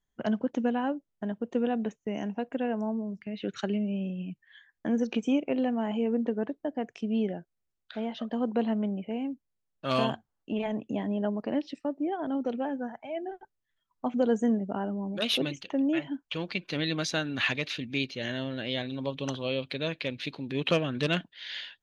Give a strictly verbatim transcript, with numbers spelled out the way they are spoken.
انا كنت بلعب انا كنت بلعب بس انا فاكره ماما ما كانتش بتخليني انزل كتير الا ما هي بنت جارتنا كانت كبيره، فهي عشان تاخد بالها مني، فاهم؟ ف اه يعني يعني لو ما كانتش فاضيه انا افضل بقى زهقانه، افضل ازن بقى على ماما ماشي. ما تقولي انت ما استنيها. انت ممكن تعملي مثلا حاجات في البيت. يعني انا يعني انا برضه وانا صغير كده كان في كمبيوتر عندنا.